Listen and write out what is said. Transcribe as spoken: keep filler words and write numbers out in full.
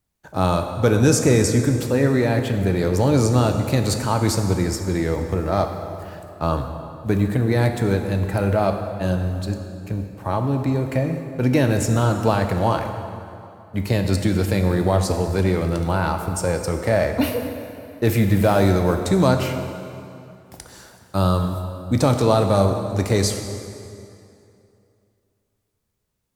Uh, but in this case, you can play a reaction video, as long as it's not, you can't just copy somebody's video and put it up. Um, but you can react to it and cut it up, and it can probably be okay. But again, it's not black and white. You can't just do the thing where you watch the whole video and then laugh and say it's okay. If you devalue the work too much, um, we talked a lot about the case